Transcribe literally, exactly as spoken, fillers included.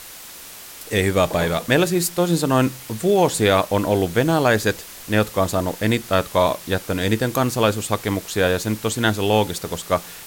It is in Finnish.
Ei hyvää päivää. Meillä siis toisin sanoen vuosia on ollut venäläiset, ne jotka on saanut eniten, jotka on jättänyt eniten kansalaisuushakemuksia, ja se nyt on sinänsä loogista, koska